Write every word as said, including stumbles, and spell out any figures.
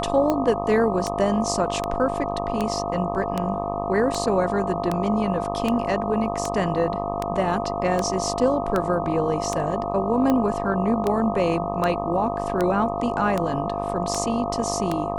told that there was then such perfect peace in Britain, wheresoever the dominion of King Edwin extended, that, as is still proverbially said, a woman with her newborn babe might walk throughout the island from sea to sea,